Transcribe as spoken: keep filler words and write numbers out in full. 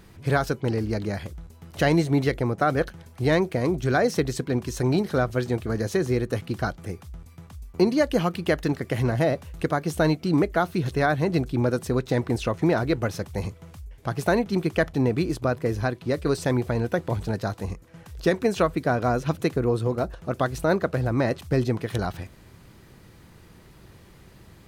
हिरासत में ले लिया गया है। चाइनीज मीडिया के मुताबिक यांग कैंग जुलाई से डिसिप्लिन की संगीन खिलाफ वर्जियों की वजह से जेर तहकीकात थे। इंडिया के हॉकी कैप्टन का कहना है कि पाकिस्तानी टीम में काफी हथियार हैं जिनकी मदद से वो चैंपियंस ट्रॉफी में आगे बढ़ सकते हैं। पाकिस्तानी टीम के कैप्टन ने भी इस बात का इजहार किया कि वो सेमीफाइनल तक पहुंचना चाहते हैं। चैंपियंस ट्रॉफी का आगाज हफ्ते के रोज होगा और पाकिस्तान का पहला मैच बेल्जियम के खिलाफ है।